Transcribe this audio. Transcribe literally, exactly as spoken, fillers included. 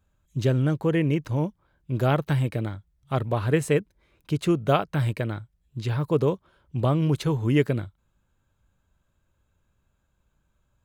ᱡᱟᱱᱞᱟ ᱠᱚᱨᱮ ᱱᱤᱛᱦᱚᱸ ᱜᱟᱨ ᱛᱟᱦᱮᱸ ᱠᱟᱱᱟ ᱟᱨ ᱵᱟᱦᱨᱮ ᱥᱮᱫ ᱠᱤᱪᱷᱩ ᱫᱟᱜ ᱛᱟᱦᱮᱸ ᱠᱟᱱᱟ ᱡᱟᱦᱟᱸ ᱠᱚᱫᱚ ᱵᱟᱝ ᱢᱩᱪᱷᱟᱹᱣ ᱦᱩᱭ ᱟᱠᱟᱱᱟ ᱾